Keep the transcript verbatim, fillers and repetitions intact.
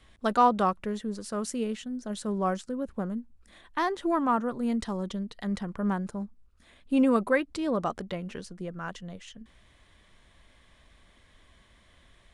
like all doctors whose associations are so largely with women, and who are moderately intelligent and temperamental. He knew a great deal about the dangers of the imagination.